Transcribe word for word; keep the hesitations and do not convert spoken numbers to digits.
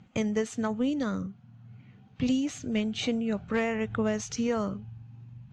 in this novena. Please mention your prayer request here.